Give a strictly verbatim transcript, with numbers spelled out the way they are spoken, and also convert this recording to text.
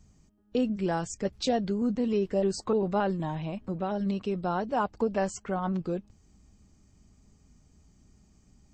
एक गिलास कच्चा दूध लेकर उसको उबालना है। उबालने के बाद आपको दस ग्राम गुड़,